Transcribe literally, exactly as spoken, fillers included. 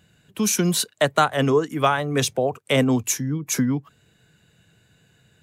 Du synes, at der er noget i vejen med sport anno tyve tyve?